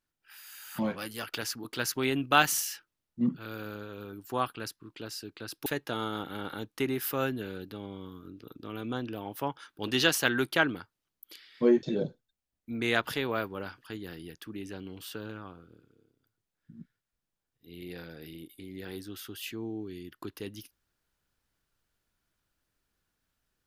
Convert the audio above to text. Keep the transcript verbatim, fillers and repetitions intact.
ouais. on va dire classe, classe moyenne basse, mmh. euh, voire classe classe classe. Faites un, un, un téléphone dans, dans la main de leur enfant. Bon, déjà ça le calme. Oui, c'est vrai. Mais après, ouais, voilà. Après, il y a, y a tous les annonceurs euh, et, euh, et, et les réseaux sociaux et le côté addict.